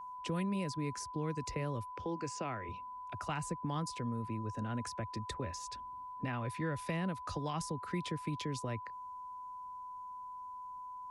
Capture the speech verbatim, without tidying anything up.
Join me as we explore the tale of Pulgasari, a classic monster movie with an unexpected twist. Now, if you're a fan of colossal creature features like